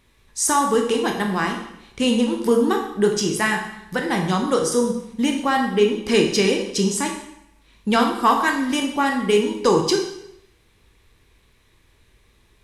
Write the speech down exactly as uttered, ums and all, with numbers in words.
So với kế hoạch năm ngoái, thì những vướng mắc được chỉ ra vẫn là nhóm nội dung liên quan đến thể chế chính sách, nhóm khó khăn liên quan đến tổ chức